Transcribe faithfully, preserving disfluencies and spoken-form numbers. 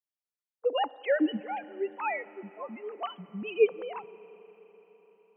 German driver retired from Formula One immediately after.